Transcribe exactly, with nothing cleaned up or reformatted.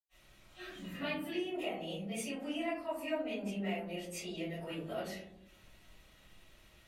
Mae'n flin gen i, nes i wir a cofio mynd i mewn i'r tŷ yn y gwaelod.